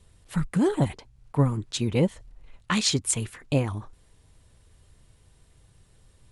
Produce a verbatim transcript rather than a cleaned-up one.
"For good," groaned Judith. "I should say for ill."